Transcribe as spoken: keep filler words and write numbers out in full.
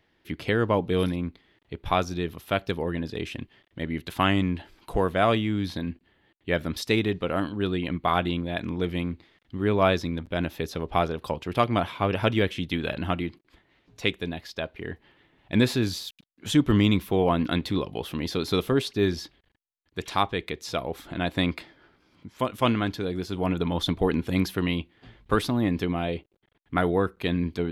If you care about building a positive, effective organization, maybe you've defined core values and you have them stated, but aren't really embodying that and living, realizing the benefits of a positive culture. We're talking about how, how do you actually do that and how do you take the next step here? And this is super meaningful on, on two levels for me. So, so the first is the topic itself. And I think fu- fundamentally, like, this is one of the most important things for me personally and through my, my work and the,